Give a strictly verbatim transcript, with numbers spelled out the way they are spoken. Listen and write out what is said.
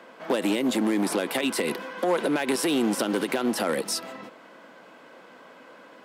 where the engine room is located, or at the magazines under the gun turrets.